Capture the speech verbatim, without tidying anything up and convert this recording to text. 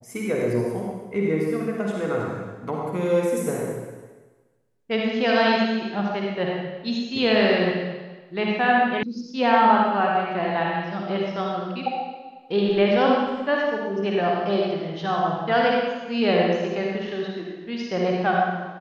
S'il y a des enfants, et bien sûr les tâches ménagères. Donc, euh, c'est simple. C'est différent ici, en fait. Ici, euh, les femmes, elles- tout ce qui a un rapport avec euh, la maison, elles s'en occupent. Et les hommes peuvent proposer leur aide, genre faire l'épicerie, euh, c'est quelque chose que plus les femmes font.